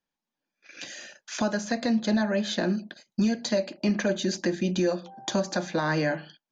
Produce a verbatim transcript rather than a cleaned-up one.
For the second generation, NewTek introduced the Video Toaster Flyer.